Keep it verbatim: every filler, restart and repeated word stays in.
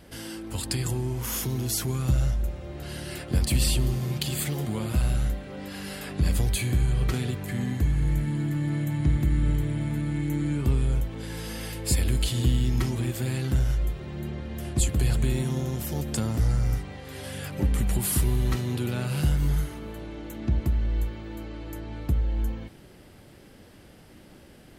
Porter au fond de soi l'intuition qui flamboie, l'aventure belle et pure, celle qui nous révèle, superbe et enfantin, au plus profond de l'âme.